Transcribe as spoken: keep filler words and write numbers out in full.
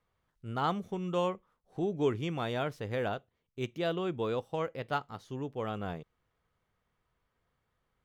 নাম সুন্দৰ সুগঢ়ী মায়াৰ চেহেৰাত এতিয়ালৈ বয়সৰ এটা আঁচোৰো পৰা নাই